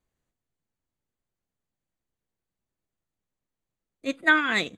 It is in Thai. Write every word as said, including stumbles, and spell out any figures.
นิดหน่อย